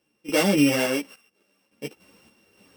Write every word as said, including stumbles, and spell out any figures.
go anywhere.